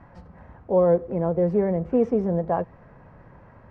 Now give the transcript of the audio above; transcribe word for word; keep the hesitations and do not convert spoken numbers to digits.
Or, you know, there's urine and feces in the duct.